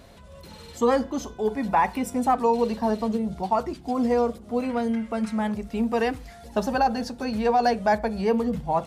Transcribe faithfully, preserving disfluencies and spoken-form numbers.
So guys कुछ OP back की skins आप लोगों को दिखा देता हूँ जो कि बहुत ही कूल है और पूरी वन पंच मैन की थीम पर है। सबसे पहले आप देख सकते हो ये वाला एक बैकपैक, ये मुझे बहुत